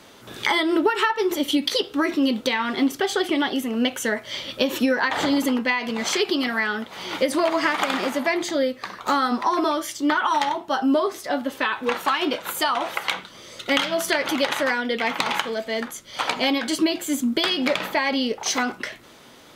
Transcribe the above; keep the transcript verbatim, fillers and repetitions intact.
And what happens if you keep breaking it down, and especially if you're not using a mixer, if you're actually using a bag and you're shaking it around, is what will happen is eventually um, almost, not all, but most of the fat will find itself, and it'll start to get surrounded by phospholipids, and it just makes this big fatty chunk.